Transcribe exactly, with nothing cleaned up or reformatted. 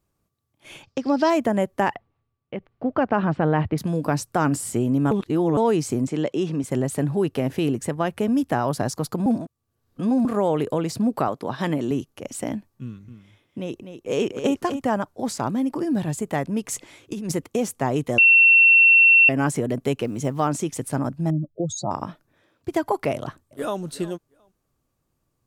Eikö mä väitän, että, että kuka tahansa lähtisi mun kanssa tanssiin, niin mä loisin sille ihmiselle sen huikean fiiliksen, vaikka ei mitään osaisi, koska mun, mun rooli olisi mukautua hänen liikkeeseen. Mm-hmm. Niin, niin ei, ei tarvitse aina osaa. Mä en niin kuin ymmärrä sitä, että miksi ihmiset estää itselleen asioiden tekemisen, vaan siksi, että sanoo, että mä en osaa. Pitää kokeilla. Joo, mutta siinä on